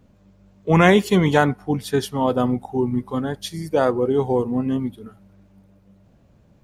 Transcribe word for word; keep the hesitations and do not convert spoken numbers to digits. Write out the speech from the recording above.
اونایی که میگن پول چشم آدمو کور میکنه چیزی درباره هورمون نمیدونن.